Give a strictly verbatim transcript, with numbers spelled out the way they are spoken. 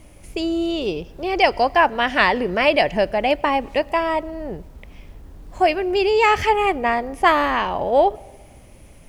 สิเนี่ยเดี๋ยวก็กลับมาหาหรือไม่เดี๋ยวเธอก็ได้ไปด้วยกันเฮ้ยมันไม่ได้ยากขนาดนั้นสาว